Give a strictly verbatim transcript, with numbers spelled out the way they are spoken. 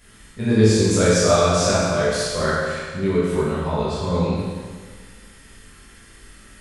In the distance I saw a sapphire spark, knew it for Norhala's home.